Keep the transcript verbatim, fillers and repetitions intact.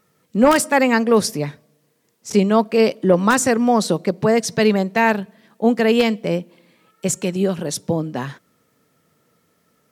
no estar en angustia, sino que lo más hermoso que puede experimentar un creyente es que Dios responda.